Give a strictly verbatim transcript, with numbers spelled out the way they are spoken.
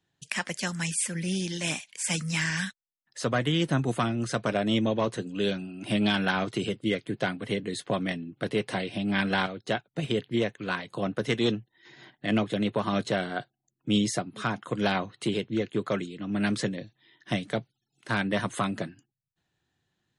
ข้าพเจ้าไมซูลีและสัญญาสบายดีท่านผู้ฟังสัปดาห์นี้มาเว้าถึงเรื่องแรงงานลาวที่เฮ็ดเวียกอยู่ต่างประเทศโดยเฉพาะแม่นประเทศไทยแรงงานลาวจะไปเฮ็ดเวียกหลายก่อนประเทศอื่นและนอกจากนี้พวกเราจะมีสัมภาษณ์คนลาวที่เฮ็ดเวียกอยู่เกาหลีเนาะมานำเสนอให้กับท่านได้รับฟังกัน